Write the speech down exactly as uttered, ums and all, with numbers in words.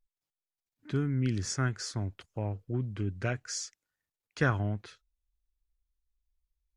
deux mille cinq cent trois route de Dax, quarante